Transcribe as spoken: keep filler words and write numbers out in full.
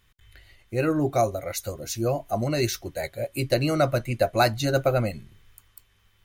Era un local de restauració amb una discoteca i tenia una petita platja de pagament.